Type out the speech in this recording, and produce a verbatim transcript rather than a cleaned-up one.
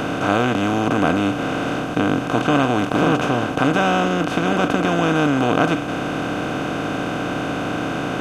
가을 이후로 많이 그, 걱정을 하고 있고요. 그렇죠. 당장 지금 같은 경우에는 뭐 아직